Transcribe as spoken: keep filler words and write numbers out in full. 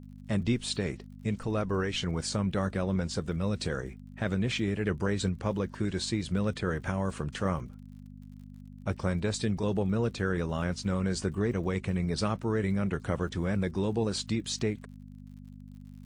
and Deep State, in collaboration with some dark elements of the military, have initiated a brazen public coup to seize military power from Trump. A clandestine global military alliance known as the Great Awakening is operating undercover to end the globalist Deep State.